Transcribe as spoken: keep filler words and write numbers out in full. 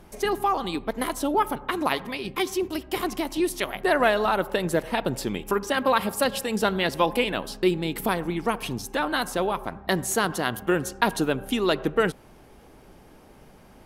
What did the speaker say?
Still following you, but not so often, unlike me. I simply can't get used to it. There are a lot of things that happen to me. For example, I have such things on me as volcanoes. They make fiery eruptions, though not so often. And sometimes burns after them feel like the burns